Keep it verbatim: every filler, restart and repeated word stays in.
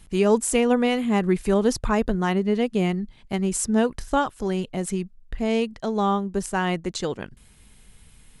The old sailorman had refilled his pipe and lighted it again, and he smoked thoughtfully as he pegged along beside the children.